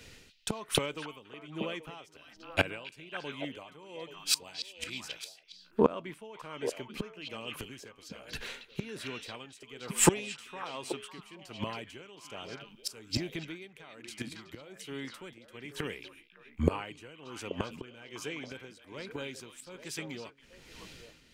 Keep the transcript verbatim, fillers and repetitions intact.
Talk further with a Leading the Way pastor at l t w dot org slash Jesus. Well, before time is completely gone for this episode, here's your challenge to get a free trial subscription to My Journal started so you can be encouraged as you go through twenty twenty-three. My Journal is a monthly magazine that has great ways of focusing your